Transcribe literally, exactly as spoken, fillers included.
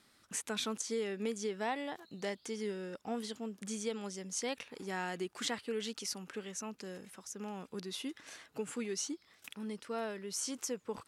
C'est un chantier médiéval daté d'environ dixième onzième siècle. Il y a des couches archéologiques qui sont plus récentes forcément au-dessus, qu'on fouille aussi. On nettoie le site pour